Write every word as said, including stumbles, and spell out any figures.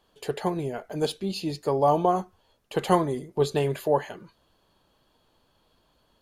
Tertonia, and the species "Galloma tertoni" was named for him.